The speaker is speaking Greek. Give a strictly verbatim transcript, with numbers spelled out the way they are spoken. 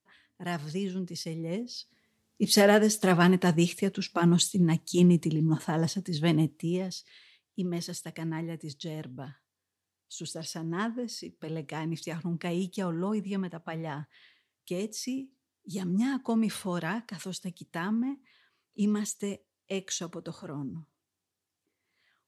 ραβδίζουν τις ελιές, οι ψαράδες τραβάνε τα δίχτυα τους πάνω στην ακίνητη λιμνοθάλασσα της Βενετίας ή μέσα στα κανάλια της Τζέρμπα. Στους ταρσανάδες οι πελεγκάνοι φτιάχνουν καΐκια ολόιδια με τα παλιά και έτσι για μια ακόμη φορά καθώς τα κοιτάμε είμαστε έξω από το χρόνο.